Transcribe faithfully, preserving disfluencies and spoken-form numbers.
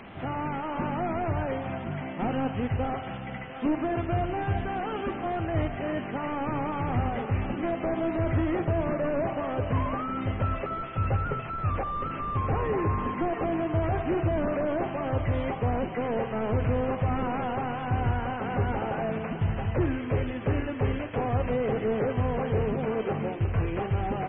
সারা পিতা সুবের বেলা তার মনেকে খায় নেবার মাঝি বড় মাঝি নেবার মাঝি বড় মাঝি কত না ডোবায় ঝিলমিল ঝিলমিল করে রে ময়ূর পঙ্খী নায়